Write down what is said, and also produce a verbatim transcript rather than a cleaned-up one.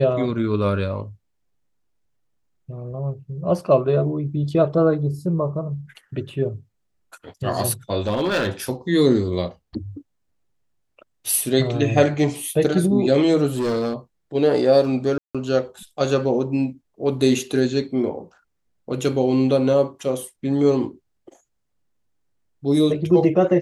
Ya yoruyorlar ya. anlamadım. Az kaldı ya, bu bir iki hafta da gitsin bakalım. Bitiyor Ya az sezon. kaldı ama yani çok yoruyorlar. Sürekli Ha. her gün Peki stres bu uyuyamıyoruz ya. Bu ne yarın böyle olacak. Acaba o, o değiştirecek mi? Acaba onu da ne yapacağız bilmiyorum. Bu yıl peki bu çok dikkat